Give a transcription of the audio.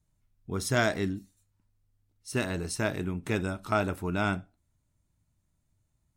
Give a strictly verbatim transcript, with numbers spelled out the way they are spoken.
وسائل، سأل سائل كذا، قال فلان.